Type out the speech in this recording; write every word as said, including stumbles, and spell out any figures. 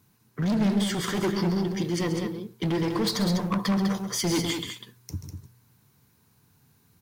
Lui-même souffrait des poumons depuis des années et devait constamment interrompre ses études.